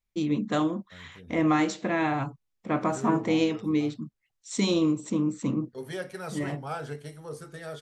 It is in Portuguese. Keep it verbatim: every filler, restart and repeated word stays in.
então Ah, é entendi. mais para para Com o passar um irmão tempo mesmo, né? mesmo. Sim, sim, sim. Eu vi aqui na sua É. imagem aqui que você tem, acho